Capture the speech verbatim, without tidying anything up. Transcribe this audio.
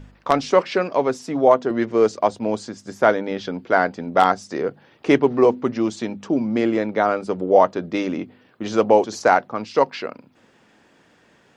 Construction of a seawater reverse osmosis desalination plant in Bastia, capable of producing two million gallons of water daily, which is about to start construction.